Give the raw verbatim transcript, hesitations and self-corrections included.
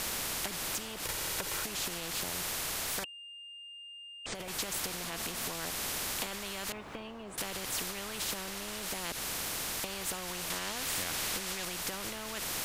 a deep appreciation for that I just didn't have before. And the other thing is that it's really shown me that A is all we have. Yeah. We really don't know what